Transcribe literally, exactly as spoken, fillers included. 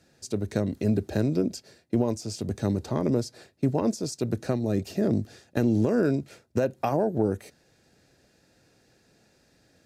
to become independent. He wants us to become autonomous. He wants us to become like him and learn that our work